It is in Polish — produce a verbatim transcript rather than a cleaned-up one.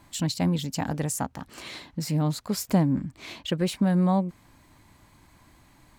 okolicznościami życia adresata. W związku z tym, żebyśmy mogli